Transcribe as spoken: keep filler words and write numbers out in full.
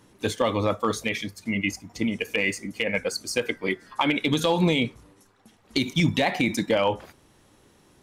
the struggles that First Nations communities continue to face in Canada specifically. I mean, it was only a few decades ago